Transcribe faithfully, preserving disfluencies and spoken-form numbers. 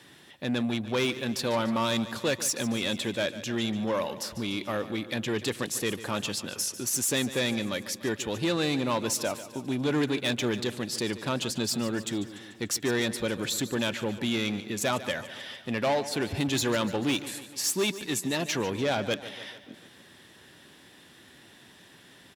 And then we wait until our mind clicks and we enter that dream world. We are we enter a different state of consciousness. It's the same thing in like spiritual healing and all this stuff. We literally enter a different state of consciousness in order to experience whatever supernatural being is out there. And it all sort of hinges around belief. Sleep is natural, yeah, but